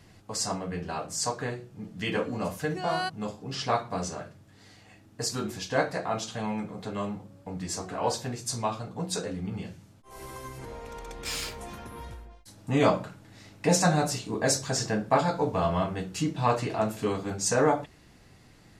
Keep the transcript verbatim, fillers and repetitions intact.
Osama bin Ladens Socke weder unauffindbar noch unschlagbar sei. Es würden verstärkte Anstrengungen unternommen, um die Socke ausfindig zu machen und zu eliminieren. New York. Gestern hat sich U S-Präsident Barack Obama mit Tea Party-Anführerin Sarah